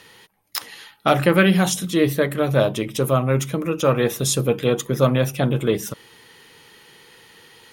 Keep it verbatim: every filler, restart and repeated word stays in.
Ar gyfer ei hastudiaethau graddedig dyfarnwyd Cymeradoriaeth y Sefydliad Gwyddoniaeth Cenedlaethol.